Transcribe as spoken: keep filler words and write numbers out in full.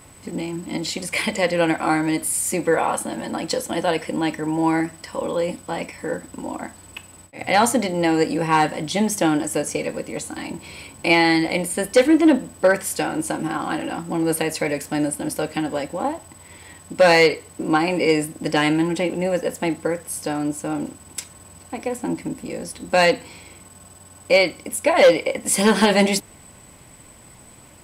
Good name. And she just got it tattooed on her arm, and it's super awesome. And like, just when I thought I couldn't like her more, totally like her more. I also didn't know that you have a gemstone associated with your sign. And, and it's different than a birthstone somehow. I don't know. One of the sites tried to explain this, and I'm still kind of like, what? But mine is the diamond, which I knew was, it's my birthstone, so I'm, I guess I'm confused. But it it's good. It's had a lot of interest.